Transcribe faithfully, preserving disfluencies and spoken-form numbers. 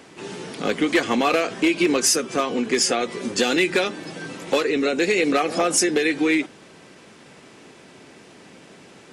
क्योंकि हमारा एक ही मकसद था उनके साथ जाने का। और इमरान देखें, इमरान खान से मेरे कोई